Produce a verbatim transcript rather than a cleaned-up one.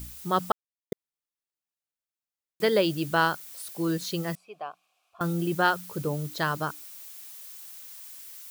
ꯃꯄꯥꯟꯗ ꯂꯩꯔꯤꯕ ꯁ꯭ꯀꯨꯜꯁꯤꯡ ꯑꯁꯤꯗ ꯐꯪꯂꯤꯕ ꯈꯨꯗꯣꯡꯆꯥꯕ